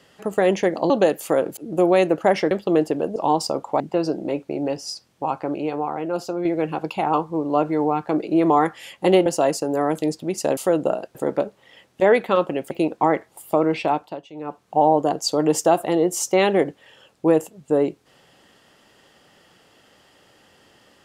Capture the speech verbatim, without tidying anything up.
I prefer N-trig a little bit for the way the pressure implemented, but also quite doesn't make me miss Wacom E M R. I know some of you are going to have a cow who love your Wacom E M R, and it is precise, and there are things to be said for the for it, but very competent for making art, Photoshop, touching up, all that sort of stuff, and it's standard with the